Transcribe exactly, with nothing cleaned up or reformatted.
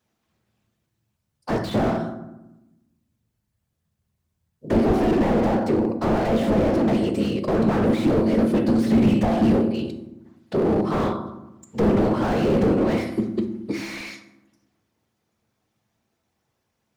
अच्छा, देखो फिर मैं बताती हूँ। अ, ऐश्वर्या तो नहीं थी और मानुषी हो गई तो फिर दूसरी रीता ही होगी। तो हाँ, दोनों, हाँ ये दोनों है।